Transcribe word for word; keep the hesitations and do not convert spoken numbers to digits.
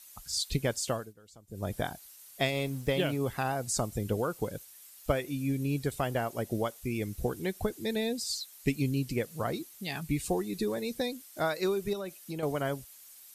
to get started or something like that. And then yeah. you have something to work with. But you need to find out like what the important equipment is that you need to get right yeah. before you do anything. Uh, it would be like, you know, when I